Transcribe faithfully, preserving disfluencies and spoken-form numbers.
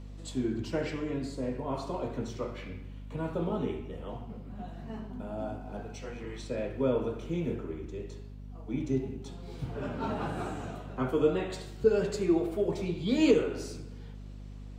to the Treasury and said, well, I've started construction, can I have the money now? Uh, and the Treasury said, well, the King agreed it, we didn't. And for the next thirty or forty years,